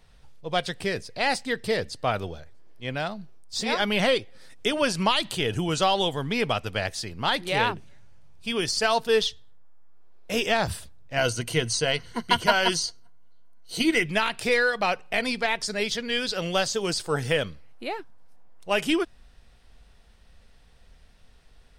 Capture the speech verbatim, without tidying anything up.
What about your kids? Ask your kids, by the way. You know? See, yeah. I mean, hey, it was my kid who was all over me about the vaccine. My kid, yeah. he was selfish A F, as the kids say, because he did not care about any vaccination news unless it was for him. Yeah. Like, he was...